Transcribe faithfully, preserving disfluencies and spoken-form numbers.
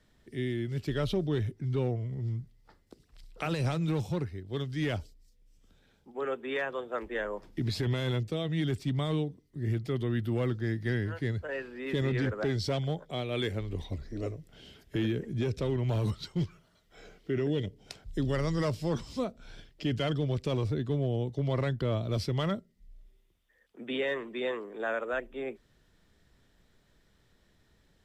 Eh, en este caso, pues, don Alejandro Jorge. Buenos días. Buenos días, don Santiago. Y se me adelantaba a mí el estimado, que es el trato habitual que, que, que, sí, que nos sí, dispensamos verdad. Al Alejandro Jorge, claro. Eh, ya, ya está uno más acostumbrado. Pero bueno, eh, guardando la forma, ¿qué tal? ¿Cómo está? La, cómo, ¿Cómo arranca la semana? Bien, bien. La verdad que